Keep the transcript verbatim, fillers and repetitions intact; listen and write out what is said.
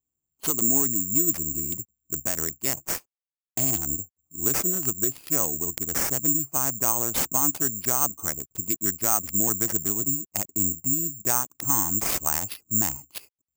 So the more you use Indeed, the better it gets. And listeners of this show will get a seventy-five dollars sponsored job credit to get your jobs more visibility at Indeed.com slash match.